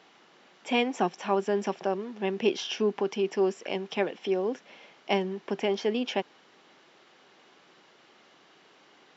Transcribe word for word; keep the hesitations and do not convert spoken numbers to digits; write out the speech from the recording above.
tens of thousands of them rampage through potatoes and carrot fields and potentially threaten